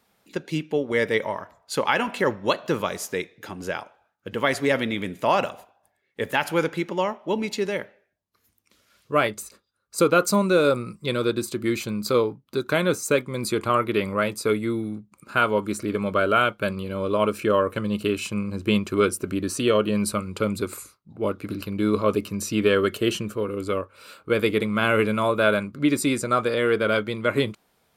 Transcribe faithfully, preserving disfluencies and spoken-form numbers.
the people where they are. So I don't care what device they comes out, a device we haven't even thought of. If that's where the people are, we'll meet you there. Right. So that's on the, you know, the distribution. So the kind of segments you're targeting, right? So you have obviously the mobile app, and, you know, a lot of your communication has been towards the B two C audience on terms of what people can do, how they can see their vacation photos or where they're getting married and all that. And B two C is another area that I've been very